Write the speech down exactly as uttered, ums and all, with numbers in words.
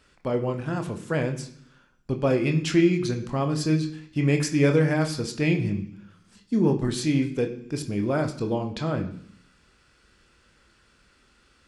by one half of France, but by intrigues and promises he makes the other half sustain him. You will perceive that this may last a long time.